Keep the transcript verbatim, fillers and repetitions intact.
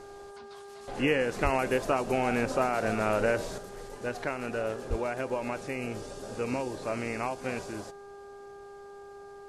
Yeah, it's kind of like they stopped going inside, and uh, that's that's kind of the, the way I help out my team the most. I mean, offense is